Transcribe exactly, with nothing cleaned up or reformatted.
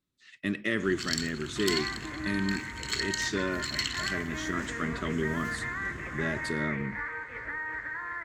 and every friend they ever see. And it's, uh, I had an insurance friend tell me once that, um,